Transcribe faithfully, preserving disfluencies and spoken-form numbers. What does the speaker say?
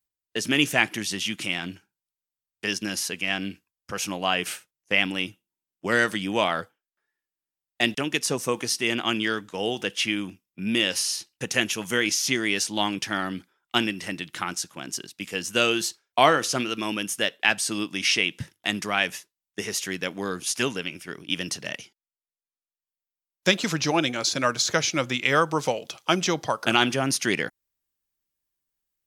as many factors as you can, business, again, personal life, family, wherever you are, and don't get so focused in on your goal that you miss potential very serious long-term unintended consequences, because those are some of the moments that absolutely shape and drive the history that we're still living through even today. Thank you for joining us in our discussion of the Arab Revolt. I'm Joe Parker. And I'm John Streeter.